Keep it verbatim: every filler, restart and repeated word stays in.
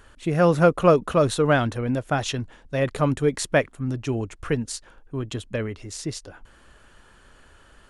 She held her cloak close around her in the fashion they had come to expect from the George Prince who had just buried his sister.